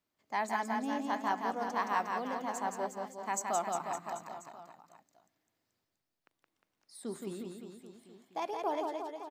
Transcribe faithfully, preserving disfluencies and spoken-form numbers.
در زمینه تطور و تحول تصوف تذکر خواهد داد. صوفی در این باره